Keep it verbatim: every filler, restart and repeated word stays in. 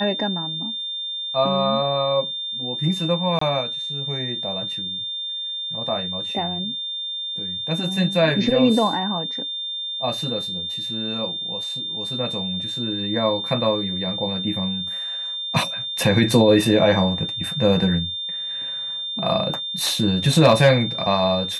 还会干嘛吗？嗯，啊、我平时的话就是会打篮球，然后打羽毛球，打篮，对。但是现哦，在比较你是个运动爱好者。啊，是的，是的。其实我是我是那种就是要看到有阳光的地方啊，才会做一些爱好的地方的的人。啊，嗯是，就是好像啊，